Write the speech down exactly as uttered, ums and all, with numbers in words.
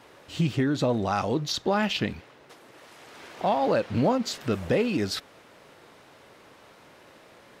he hears a loud splashing. All at once the bay is